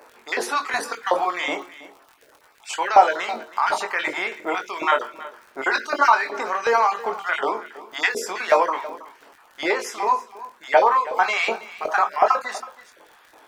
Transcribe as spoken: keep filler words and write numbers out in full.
యేసుక్రీస్తు ప్రభువుని చూడాలని ఆశ కలిగి వెళుతున్నాడు. వెళుతున్న ఆ వ్యక్తి హృదయం అనుకుంటున్నాడు, యేసు ఎవరు యేసు ఎవరు అని అతను ఆలోచిస్తూ